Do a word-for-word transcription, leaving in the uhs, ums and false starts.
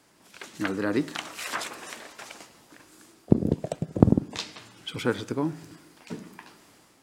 Galderarik. Zozer esateko?